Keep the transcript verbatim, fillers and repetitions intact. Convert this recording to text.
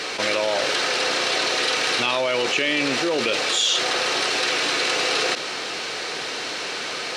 at all. Now I will change drill bits.